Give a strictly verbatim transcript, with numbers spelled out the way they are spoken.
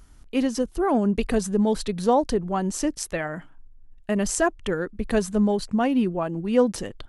It is a throne because the most exalted one sits there, and a scepter because the most mighty one wields it.